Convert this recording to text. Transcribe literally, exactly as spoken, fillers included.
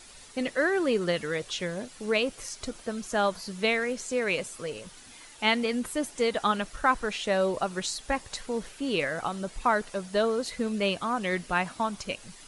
In early literature, wraiths took themselves very seriously, and insisted on a proper show of respectful fear on the part of those whom they honored by haunting.